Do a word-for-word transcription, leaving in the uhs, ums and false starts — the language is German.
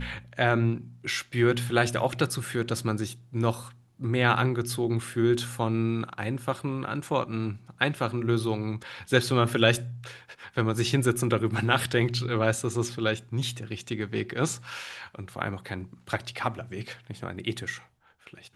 ähm, spürt, vielleicht auch dazu führt, dass man sich noch mehr angezogen fühlt von einfachen Antworten, einfachen Lösungen. Selbst wenn man vielleicht, wenn man sich hinsetzt und darüber nachdenkt, weiß, dass das vielleicht nicht der richtige Weg ist und vor allem auch kein praktikabler Weg, nicht nur ein ethisch vielleicht